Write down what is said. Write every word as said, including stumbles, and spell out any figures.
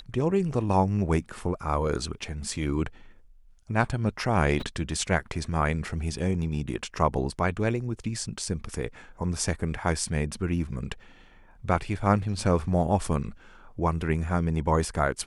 During the long wakeful hours which ensued, Latimer tried to distract his mind from his own immediate troubles by dwelling with decent sympathy on the second housemaid's bereavement, but he found himself more often wondering how many Boy Scouts